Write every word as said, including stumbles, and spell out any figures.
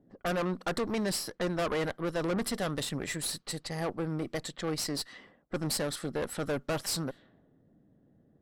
and um, I don't mean this in that way, with a limited ambition, which was to, to help women make better choices for themselves, for their, for their births and